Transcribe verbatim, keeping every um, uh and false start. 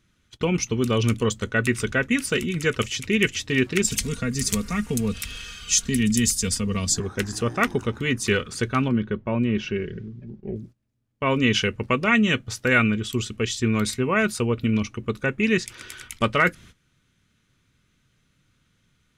в том, что вы должны просто копиться-копиться и где-то в четыре, в четыре тридцать выходить в атаку. Вот, четыре десять я собрался выходить в атаку. Как видите, с экономикой полнейший, полнейшее попадание. Постоянно ресурсы почти в ноль сливаются. Вот немножко подкопились. Потратить